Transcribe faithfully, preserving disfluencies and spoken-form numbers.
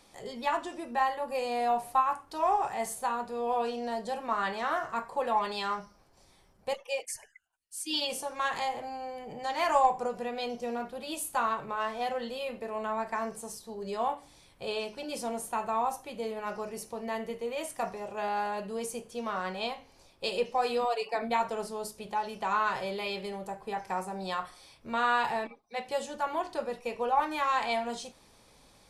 Il viaggio più bello che ho fatto è stato in Germania, a Colonia, perché s- sì, insomma, eh, mh, non ero propriamente una turista, ma ero lì per una vacanza studio e quindi sono stata ospite di una corrispondente tedesca per eh, due settimane e, e poi ho ricambiato la sua ospitalità e lei è venuta qui a casa mia. Ma eh, mi è piaciuta molto perché Colonia è una città